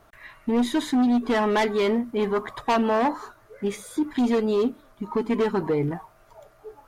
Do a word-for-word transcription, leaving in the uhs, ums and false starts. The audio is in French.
Une source militaire malienne évoque trois morts et six prisonniers du côté des rebelles.